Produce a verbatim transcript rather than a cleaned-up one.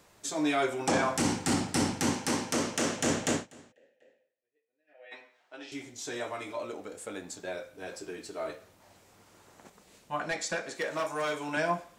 It's on the oval now. And as you can see, I've only got a little bit of filling to there, there to do today. Right, next step is get another oval now.